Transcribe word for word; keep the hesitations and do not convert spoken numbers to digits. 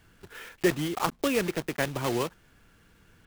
Jadi, apa yang dikatakan bahawa